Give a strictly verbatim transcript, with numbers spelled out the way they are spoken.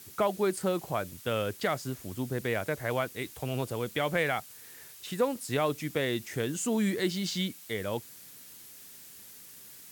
高规车款的驾驶辅助配备啊，在台湾哎，统统都成为标配啦。其中只要具备全速域 A C C L